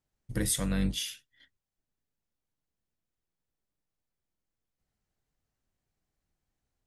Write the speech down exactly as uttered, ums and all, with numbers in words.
Impressionante.